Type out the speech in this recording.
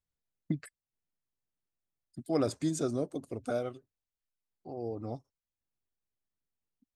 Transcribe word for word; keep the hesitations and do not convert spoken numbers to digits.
Tipo las pinzas, ¿no? Para cortar o no.